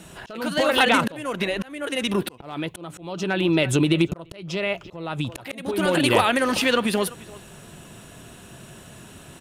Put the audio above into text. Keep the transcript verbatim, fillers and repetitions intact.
Sono cosa devo fare? Dammi un ordine, dammi un ordine di brutto. Allora metto una fumogena lì in mezzo, mi devi proteggere con la vita. Ok, ne butto un'altra di qua, almeno non ci vedono più, siamo...